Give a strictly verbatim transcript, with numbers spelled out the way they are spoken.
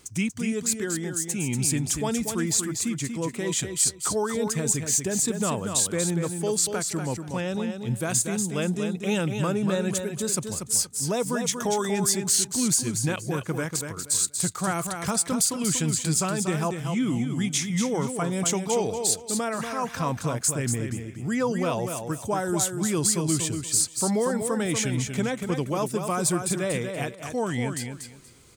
Deeply experienced teams in twenty-three strategic locations. Corient has extensive knowledge spanning the full spectrum of planning, investing, lending, and money management disciplines. Leverage Corient's exclusive network of experts to craft custom solutions designed to help you reach your financial goals, no matter how complex they may be. Real wealth requires real solutions. For more information, connect with a wealth advisor today at Corient.